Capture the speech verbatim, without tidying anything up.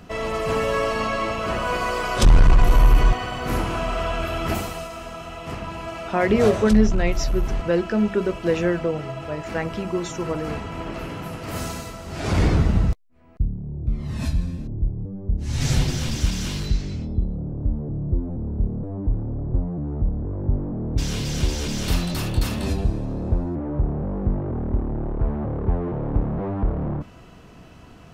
Hardy opened his nights with Welcome to the Pleasure Dome by Frankie Goes to Hollywood.